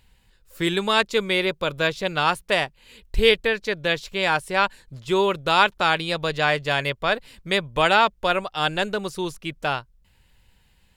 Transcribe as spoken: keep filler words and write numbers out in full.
फिल्मा च मेरे प्रदर्शन आस्तै थेटर च दर्शकें आसेआ जोरदार ताड़ियां बजाए जाने पर में बड़ा परम आनंद मसूस कीता।